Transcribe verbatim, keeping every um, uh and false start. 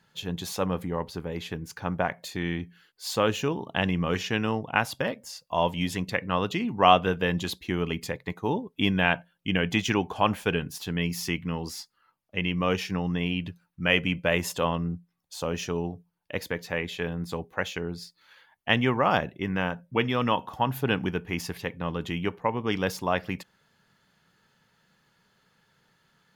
and just some of your observations come back to social and emotional aspects of using technology rather than just purely technical, in that, you know, digital confidence to me signals an emotional need, maybe based on social expectations or pressures. And you're right in that when you're not confident with a piece of technology, you're probably less likely to